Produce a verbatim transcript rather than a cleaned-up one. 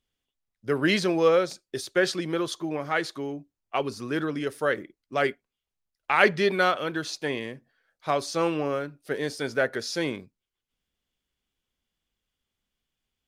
The reason was, especially middle school and high school, I was literally afraid. Like, I did not understand how someone, for instance, that could sing